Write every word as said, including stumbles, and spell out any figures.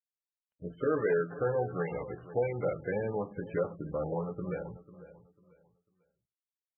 The surveyor, Colonel Greenough, exclaimed that Van was suggested by one of the men.